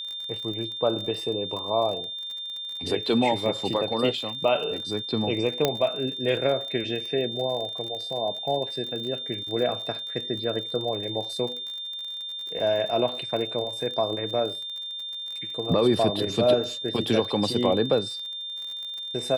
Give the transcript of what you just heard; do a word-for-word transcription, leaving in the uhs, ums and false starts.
Il faut juste pas le baisser les bras et, et Exactement, tu faut, vas faut petit pas à qu'on petit. lâche, hein. Bah, Exactement. exactement. Bah, l'erreur que j'ai fait moi en commençant à apprendre, c'est-à-dire que je voulais interpréter directement les morceaux, euh, alors qu'il fallait commencer par les bases. Tu Bah commences oui, faut, par t- les faut, t- bases faut petit à toujours commencer par petit. les bases. C'est ça,